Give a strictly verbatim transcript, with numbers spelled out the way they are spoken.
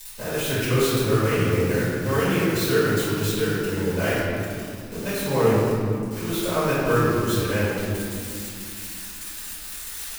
Master Joseph Noranian and Noranian servants were disturbed during the night. The next morning, it was found that burglars had entered.